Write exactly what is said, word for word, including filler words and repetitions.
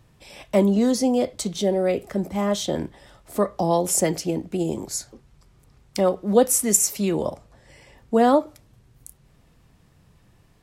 and using it to generate compassion for all sentient beings. Now, what's this fuel? Well,